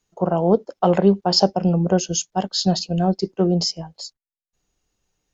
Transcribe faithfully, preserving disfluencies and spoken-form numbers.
recorregut, el riu passa per nombrosos parcs nacionals i provincials.